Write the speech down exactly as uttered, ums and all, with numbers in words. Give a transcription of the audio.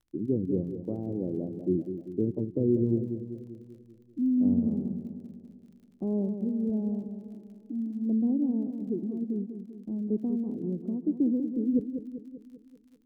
cũng dần dần qua là làm việc trên công ty luôn. Ừ. À, Ồ thì uh, mình thấy là hiện nay thì uh, người ta lại có cái xu hướng chuyển dịch